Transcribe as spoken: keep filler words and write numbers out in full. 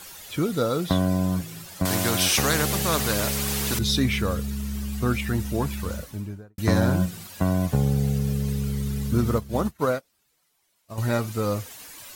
two of those, and go straight up above that to the C sharp, third string, fourth fret, and do that again. Move it up one fret. I'll have the